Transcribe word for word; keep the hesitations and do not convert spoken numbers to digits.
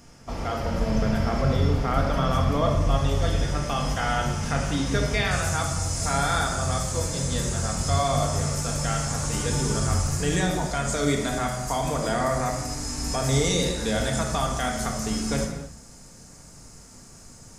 ครับผมลงไปนะครับวันนี้ลูกค้าจะมารับรถตอนนี้ก็อยู่ในขั้นตอนการขัดสีเคลือบแก้วนะครับลูกค้ามารับช่วงเย็นๆนะครับก็เดี๋ยวจัดการขัดสีกันอยู่นะครับในเรื่องของการเซอร์วิสนะครับพร้อมหมดแล้วครับตอนนี้เหลือในขั้นตอนการขัดสีก็